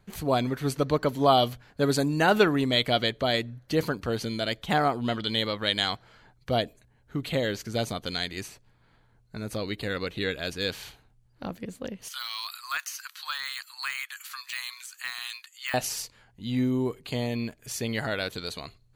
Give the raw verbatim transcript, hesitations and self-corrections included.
one, which was The Book of Love. There was another remake of it by a different person that I cannot remember the name of right now. But who cares? Because that's not the nineties. And that's all we care about here at As If. Obviously. So let's play Laid from James. And yes, you can sing your heart out to this one.